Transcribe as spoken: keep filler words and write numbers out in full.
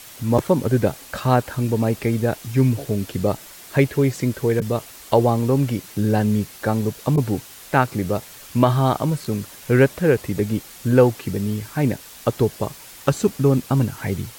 ꯃꯐꯝ ꯑꯗꯨꯗ ꯈꯥ ꯊꯪꯕ ꯃꯥꯏꯀꯩꯗ ꯌꯨꯝ ꯍꯣꯡꯈꯤꯕ ꯍꯩꯊꯣꯏ ꯁꯤꯡꯊꯣꯏꯔꯕ ꯑꯋꯥꯡꯂꯣꯝꯒꯤ ꯂꯥꯟꯃꯤ ꯀꯥꯡꯂꯨꯞ ꯑꯃꯕꯨ ꯇꯥꯛꯂꯤꯕ ꯃꯍꯥ ꯑꯃꯁꯨꯡ ꯔꯥꯊꯔꯊꯤꯗꯒꯤ ꯂꯧꯈꯤꯕꯅꯤ ꯍꯥꯏꯅ ꯑꯇꯣꯞꯄ ꯑꯁꯨꯞꯂꯣꯟ ꯑꯃꯅ ꯍꯥꯏꯔꯤ꯫